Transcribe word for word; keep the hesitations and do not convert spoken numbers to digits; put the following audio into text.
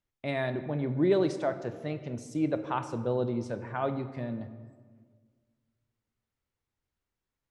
And when you really start to think and see the possibilities of how you can